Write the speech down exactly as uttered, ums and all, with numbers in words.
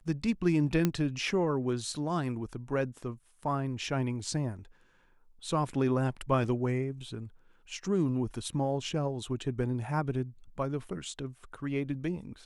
The deeply indented shore was lined with a breadth of fine shining sand, softly lapped by the waves and strewn with the small shells which had been inhabited by the first of created beings.